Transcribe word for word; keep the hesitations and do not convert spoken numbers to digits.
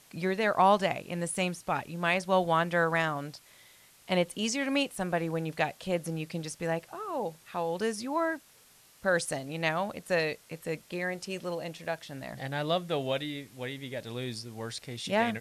you're there all day in the same spot. You might as well wander around. And it's easier to meet somebody when you've got kids and you can just be like, oh, how old is your person? You know, it's a it's a guaranteed little introduction there. And I love the what do you what have you got to lose? The worst case you yeah. can